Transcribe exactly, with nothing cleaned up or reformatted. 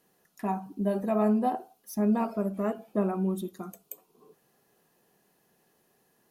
que, d'altra banda, s'han apartat de la música.